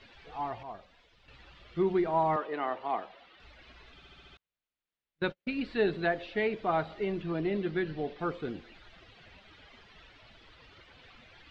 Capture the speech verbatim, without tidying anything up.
our heart, who we are in our heart. The pieces that shape us into an individual person